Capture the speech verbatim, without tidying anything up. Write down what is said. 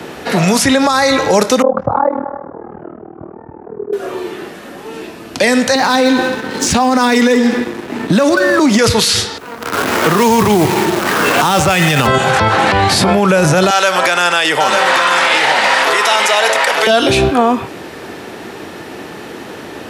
ሙስሊም አይል፣ ኦርቶዶክስ አይል፣ ጴንጤ አይል፣ ሰውን አይለኝ፣ ለሁሉ ኢየሱስ ሩህሩ አዛኝ ነው። ስሙ ለዘላለም ገናና ይሁን። ጌታን ዛሬ ትቀበያለሽ? አዎ።